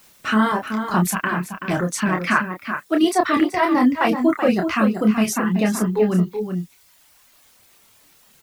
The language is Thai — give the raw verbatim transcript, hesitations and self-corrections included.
ภาพความสะอาดและรสชาติค่ะวันนี้จะพาทุกท่านนั้นไปพูดคุยกับทางคุณไพศาลยังสมบูรณ์